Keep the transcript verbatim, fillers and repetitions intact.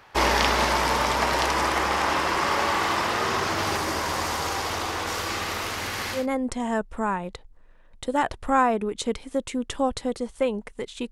An end to her pride, to that pride which had hitherto taught her to think that she